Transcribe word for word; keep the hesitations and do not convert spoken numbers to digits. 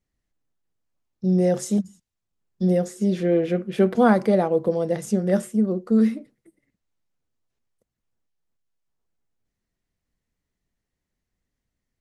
Merci, merci, je, je, je prends à cœur la recommandation. Merci beaucoup.